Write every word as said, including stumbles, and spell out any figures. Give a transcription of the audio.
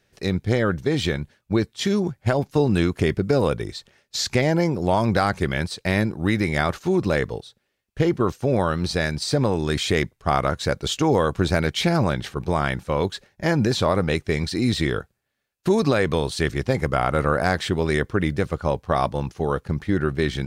impaired vision with two helpful new capabilities: scanning long documents and reading out food labels. Paper forms and similarly shaped products at the store present a challenge for blind folks, and this ought to make things easier. Food labels, if you think about it, are actually a pretty difficult problem for a computer vision